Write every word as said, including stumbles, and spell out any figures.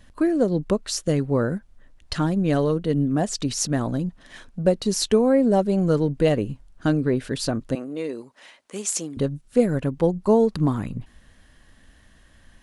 Queer little books they were, time-yellowed and musty-smelling, but to story-loving little Betty, hungry for something new, they seemed a veritable gold mine.